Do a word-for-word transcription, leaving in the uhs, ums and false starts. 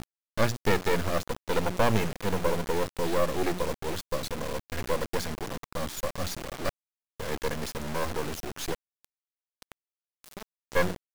S T T:n haastattelema P A Min edunvalvontajohtaja Jaana Ylipalo puolestaan sanoo, että he käyvät jäsenkunnan kanssa asiaa läpi ja etenemisen mahdollisuuksia.